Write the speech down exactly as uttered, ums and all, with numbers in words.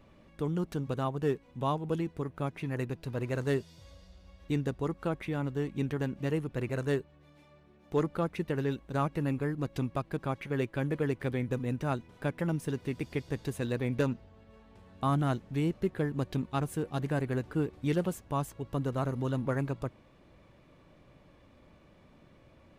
தொன்னூற்றொன்பதாவது பாகுபலி பொருட்காட்சி நடைபெற்று வருகிறது. இந்த பொருட்காட்சியானது இன்றுடன் நிறைவு பெறுகிறது. பொருட்காட்சி திடலில் ராட்டினங்கள் மற்றும் பக்க காட்சிகளை கண்டுகளிக்க வேண்டும் என்றால் கட்டணம் செலுத்தி டிக்கெட் பெற்று செல்ல வேண்டும். ஆனால் விஐபிக்கள் மற்றும் அரசு அதிகாரிகளுக்கு இலவச பாஸ் ஒப்பந்ததாரர் மூலம் வழங்கப்பட்ட